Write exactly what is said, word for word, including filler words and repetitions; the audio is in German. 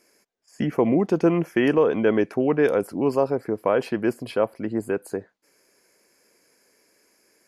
Sie vermuteten Fehler in der Methode als Ursache für falsche wissenschaftliche Sätze.